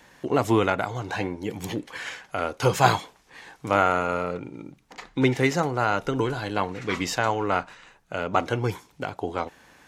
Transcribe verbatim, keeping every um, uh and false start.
cũng là vừa là đã hoàn thành nhiệm vụ uh, thở phào. Và mình thấy rằng là tương đối là hài lòng đấy, bởi vì sao là uh, bản thân mình đã cố gắng